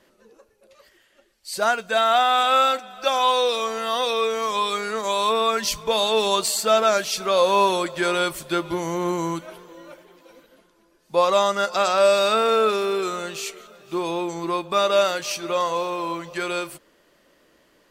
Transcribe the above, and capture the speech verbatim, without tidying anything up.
سردرد داشت با سرش را گرفته بود، باران اشک دور و برش را گرفت.